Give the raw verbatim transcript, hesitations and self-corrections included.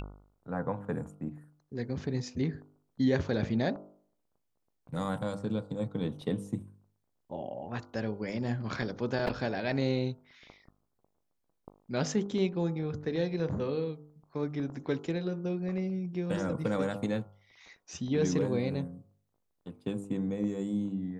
La Conference League. La Conference League. ¿Y ya fue la final? No, ahora va a ser la final con el Chelsea. Oh, va a estar buena. Ojalá, puta, ojalá gane. No sé, es que como que me gustaría que los dos, como que cualquiera de los dos gane, quedo Fue una, fue una buena satisfecho. final. Sí, va a Pero ser buena. igual el Chelsea en medio ahí